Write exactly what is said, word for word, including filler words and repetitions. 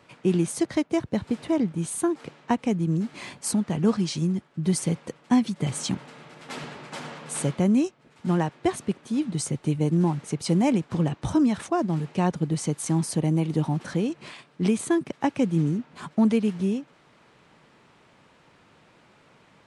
et les secrétaires perpétuels des cinq académies sont à l'origine de cette invitation. Cette année, dans la perspective de cet événement exceptionnel et pour la première fois dans le cadre de cette séance solennelle de rentrée, les cinq académies ont délégué